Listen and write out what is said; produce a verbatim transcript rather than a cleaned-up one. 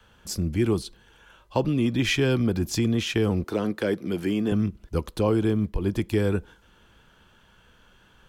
Diesen Virus haben jüdische medizinische und Krankheitsmediziner, Doktoren, Politiker